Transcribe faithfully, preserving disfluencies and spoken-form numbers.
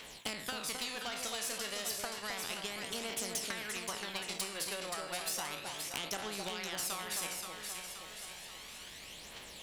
And folks, if you would like to listen to this program again in its entirety, what you'll need to do is go to our website at W Y S R six